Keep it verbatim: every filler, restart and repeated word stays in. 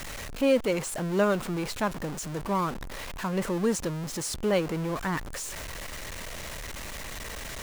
Hear this, and learn from the extravagance of the grant how little wisdom is displayed in your acts.